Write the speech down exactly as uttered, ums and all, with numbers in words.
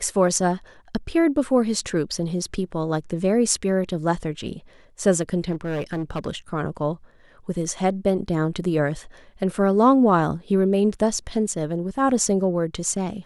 Sforza appeared before his troops and his people like the very spirit of lethargy, says a contemporary unpublished chronicle, with his head bent down to the earth, and for a long while he remained thus pensive and without a single word to say.